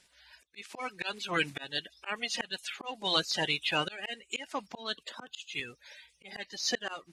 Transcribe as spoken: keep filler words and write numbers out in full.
Before guns were invented, armies had to throw bullets at each other, and if a bullet touched you, you had to sit out